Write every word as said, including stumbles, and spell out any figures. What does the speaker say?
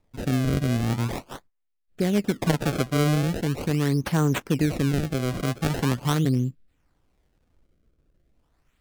Delicate touches of luminous and shimmering tones produce a marvelous impression of harmony.